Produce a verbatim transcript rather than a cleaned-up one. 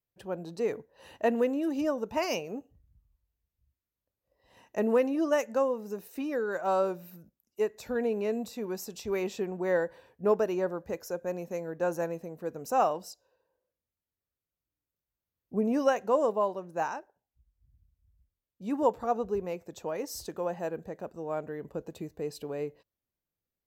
one to do. And when you heal the pain, and when you let go of the fear of it turning into a situation where nobody ever picks up anything or does anything for themselves, when you let go of all of that, you will probably make the choice to go ahead and pick up the laundry and put the toothpaste away